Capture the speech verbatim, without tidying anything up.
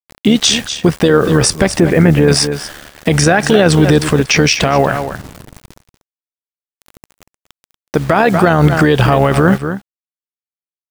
each with their respective images, exactly as we did for the church tower. The background grid, however,